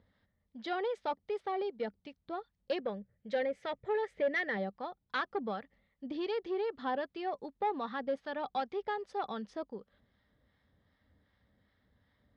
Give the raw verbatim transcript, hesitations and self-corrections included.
ଜଣେ ଶକ୍ତିଶାଳୀ ବ୍ୟକ୍ତିତ୍ୱ ଏବଂ ଜଣେ ସଫଳ ସେନାନାୟକ, ଆକବର ଧୀରେ ଧୀରେ ଭାରତୀୟ ଉପମହାଦେଶର ଅଧିକାଂଶ ଅଂଶକୁ